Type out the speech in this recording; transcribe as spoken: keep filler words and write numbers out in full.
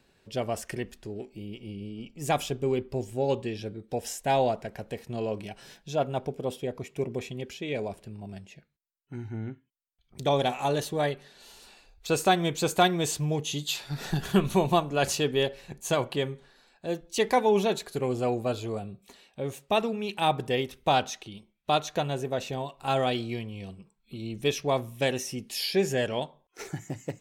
JavaScriptu i, i zawsze były powody, żeby powstała taka technologia. Żadna po prostu jakoś turbo się nie przyjęła w tym momencie. Mhm. Dobra, ale słuchaj, przestańmy, przestańmy smucić, bo mam dla ciebie całkiem ciekawą rzecz, którą zauważyłem. Wpadł mi update paczki. Paczka nazywa się Array Union i wyszła w wersji trzy zero.